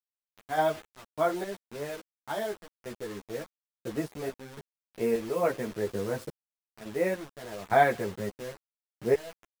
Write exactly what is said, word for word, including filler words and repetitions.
have a furnace where higher temperature is there, so this metal is lower temperature vessel, and there we can have a higher temperature where